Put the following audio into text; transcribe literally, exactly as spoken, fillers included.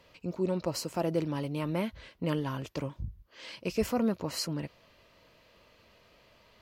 in cui non posso fare del male né a me né all'altro. E che forme può assumere